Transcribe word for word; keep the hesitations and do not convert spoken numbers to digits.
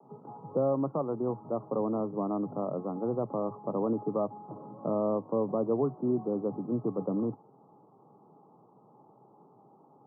د مسال راډیو دا خپرونه ځوانانو ته ځانګړې ده. په خپرونې کې به په باجوړ کې د زیاتېدونکي بدامنۍ